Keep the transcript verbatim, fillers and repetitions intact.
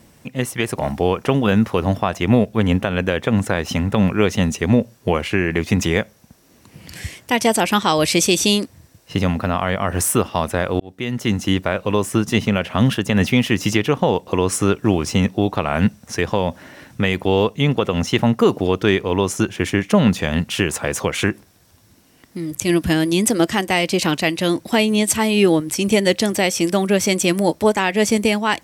S B S 广播中文普通话节目为您带来的正在行动热线节目，我是刘俊杰。大家早上好，我是谢欣。谢谢。我们看到二月二十四号，在俄乌边境及白俄罗斯进行了长时间的军事集结之后，俄罗斯入侵乌克兰。随后，美国、英国等西方各国对俄罗斯实施重拳制裁措施。嗯，听众朋友，您怎么看待这场战争？欢迎您参与我们今天的正在行动热线节目，拨打热线电话